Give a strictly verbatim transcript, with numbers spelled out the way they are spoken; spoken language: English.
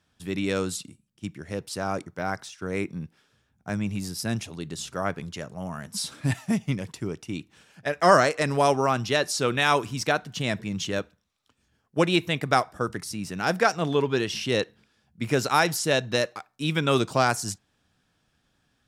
videos, you keep your hips out, your back straight. And I mean, he's essentially describing Jet Lawrence, you know, to a T. And all right. And while we're on Jet, so now he's got the championship. What do you think about perfect season? I've gotten a little bit of shit because I've said that even though the class is